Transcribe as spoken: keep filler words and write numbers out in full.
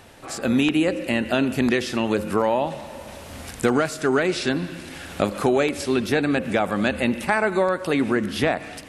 Immediate and unconditional withdrawal, the restoration of Kuwait's legitimate government, and categorically reject